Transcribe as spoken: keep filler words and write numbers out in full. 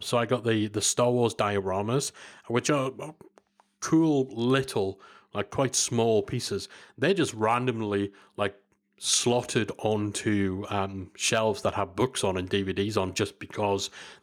So I got the, the Star Wars dioramas, which are cool little, like quite small pieces. They're just randomly like slotted onto um, shelves that have books on and D V Ds on, just because